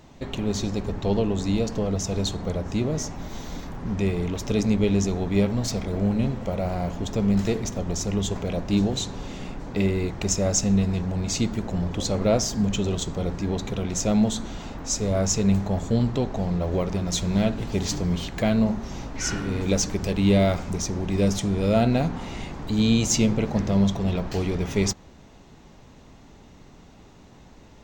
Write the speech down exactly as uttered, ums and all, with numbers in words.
Quiero decirte que todos los días, todas las áreas operativas de los tres niveles de gobierno se reúnen para justamente establecer los operativos eh, que se hacen en el municipio. Como tú sabrás, muchos de los operativos que realizamos se hacen en conjunto con la Guardia Nacional, Ejército Mexicano, eh, la Secretaría de Seguridad Ciudadana, y siempre contamos con el apoyo de FESPA.